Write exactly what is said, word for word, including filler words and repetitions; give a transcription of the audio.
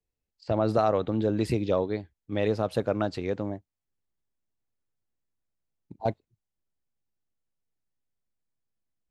समझदार हो तुम, जल्दी सीख जाओगे। मेरे हिसाब से करना चाहिए तुम्हें। बाकी